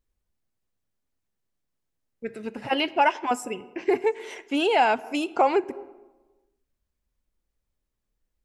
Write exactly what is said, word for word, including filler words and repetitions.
بت- بتخلي الفرح مصري. في في كومنت.